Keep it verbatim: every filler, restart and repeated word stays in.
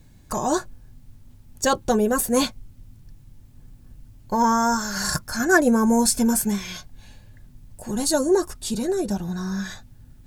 か？ちょっと見ますね。ああ、かなり摩耗してますね。これじゃうまく切れないだろうな。